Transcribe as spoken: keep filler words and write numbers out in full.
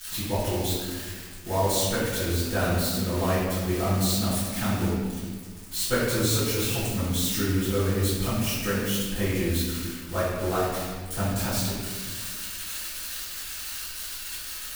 bottles, while spectres danced in the light of the unsnuffed candle. Spectres such as Hoffman strews over his punch-drenched pages like black fantastic